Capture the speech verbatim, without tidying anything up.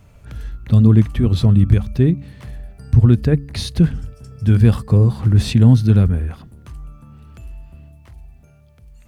Dans nos lectures en liberté, pour le texte de Vercors, Le silence de la mer.